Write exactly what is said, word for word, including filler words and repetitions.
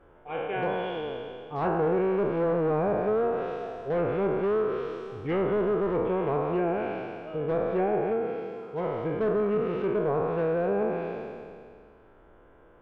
आज महीने हुआ है और जो बच्चों ने भाग दिया है और जितना भी भाग